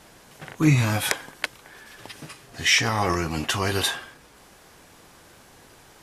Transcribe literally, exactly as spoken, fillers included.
we have the shower room and toilet